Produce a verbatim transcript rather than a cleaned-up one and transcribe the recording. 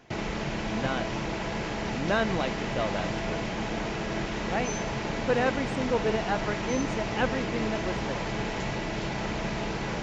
None. None like to tell that story. Right? Put every single bit of effort into everything that was there.